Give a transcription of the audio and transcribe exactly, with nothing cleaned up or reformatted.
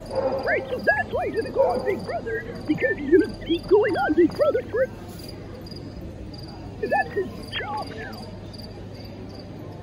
Right, so that's why you're gonna go on Big Brother, because you're gonna keep going on Big Brother trips. That's his job now.